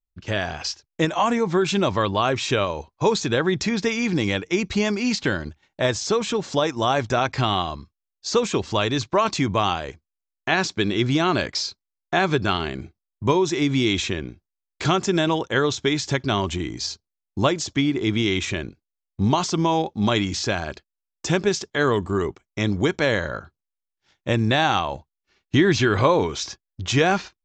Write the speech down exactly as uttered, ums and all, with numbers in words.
Cast, an audio version of our live show, hosted every Tuesday evening at eight p.m. Eastern at social flight live dot com. Social Flight is brought to you by Aspen Avionics, Avidyne, Bose Aviation, Continental Aerospace Technologies, Lightspeed Aviation, Massimo MightySat, Tempest Aero Group, and Whip Air. And now, here's your host, Jeff